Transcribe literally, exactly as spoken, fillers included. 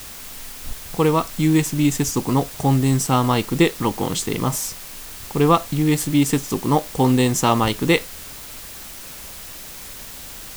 これは ユーエスビー 接続のコンデンサーマイクで録音しています。これは ユーエスビー 接続のコンデンサーマイクで